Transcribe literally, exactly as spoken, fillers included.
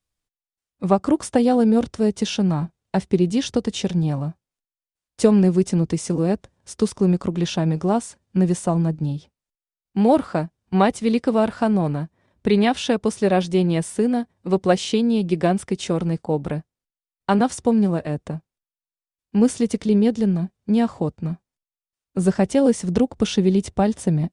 Вокруг стояла мертвая тишина, а впереди что-то чернело. Темный вытянутый силуэт с тусклыми кругляшами глаз нависал над ней. Морха, мать великого Арханона, принявшая после рождения сына воплощение гигантской черной кобры. Она вспомнила это. Мысли текли медленно, неохотно. Захотелось вдруг пошевелить пальцами,